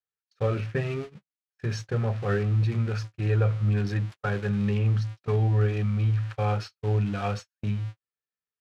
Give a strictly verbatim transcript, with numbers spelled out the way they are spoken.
Solfaing system of arranging the scale of music by the names do, re, mi, fa, sol, la, si.